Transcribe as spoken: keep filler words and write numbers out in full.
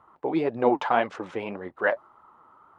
but we had no time for vain regret.